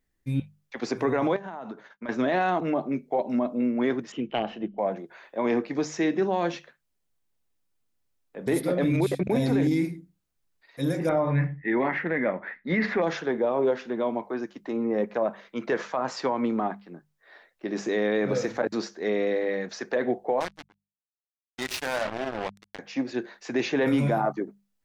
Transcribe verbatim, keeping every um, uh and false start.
Sim. Tipo, você programou errado, mas não é uma, um, có- uma- um erro de sintaxe de código, é um erro que você de lógica. É bem, é, mu- é Justamente. muito legal. Aí é legal, né? Eu acho legal. Isso eu acho legal, eu acho legal uma coisa que tem é, aquela interface homem-máquina. Que eles, é, você Ah, faz os, é, você pega o código, deixa o aplicativo, você, você deixa ele aham. amigável.